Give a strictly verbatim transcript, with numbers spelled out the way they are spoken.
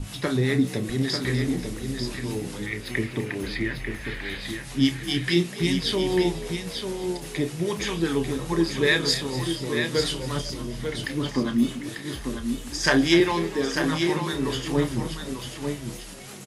gusta leer y también escribo, también escribo, he escrito poesía, poesía. Y, y pi, pienso, y pienso que muchos de los mejores versos, los versos más escritos para mí, para mí, salieron de alguna forma en los sueños, en los sueños.